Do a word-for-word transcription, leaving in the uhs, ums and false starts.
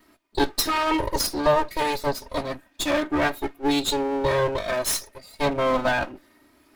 The town is located in a geographic region known as Himmerland.